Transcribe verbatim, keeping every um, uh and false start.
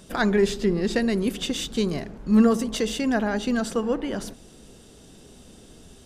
v angličtině, že není v češtině. Mnozí Češi naráží na slovo diaspora.